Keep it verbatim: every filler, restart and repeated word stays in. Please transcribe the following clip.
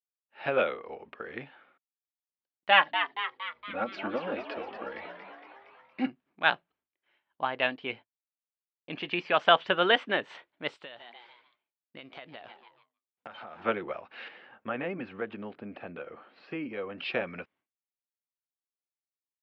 Hello, Aubrey. Dad. That's right, Aubrey. Well, why don't you introduce yourself to the listeners, Mister Nintendo? Aha, very well. My name is Reginald Nintendo, C E O and Chairman of